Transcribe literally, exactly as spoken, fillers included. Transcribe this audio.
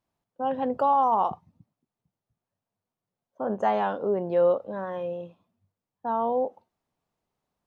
แล้วฉันก็ สนใจอย่างอื่นเยอะไง แล้ว